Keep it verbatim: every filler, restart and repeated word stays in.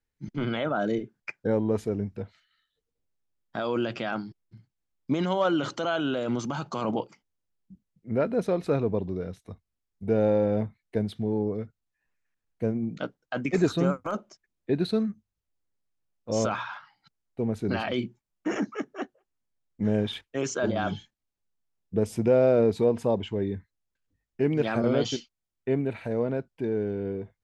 عيب عليك. يلا اسأل انت. هقول لك يا عم، مين هو اللي اخترع المصباح الكهربائي؟ لا ده سؤال سهل برضه ده يا اسطى. ده كان اسمه، كان أد- اديك اديسون. اختيارات. اديسون. اه. صح. توماس اديسون. لعيب. ماشي. اسأل يا عم. قول. بس ده سؤال صعب شوية. ايه من يا عم الحيوانات، ماشي. ايه من الحيوانات آه،